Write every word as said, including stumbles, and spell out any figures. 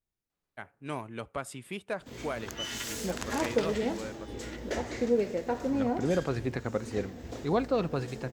Ah, no, los pacifistas, ¿cuáles No, pacifistas? Porque ah, hay pero dos ya. tipos de pacifistas. Ah, sí, porque sí, está Los unido. primeros pacifistas que aparecieron. Igual todos los pacifistas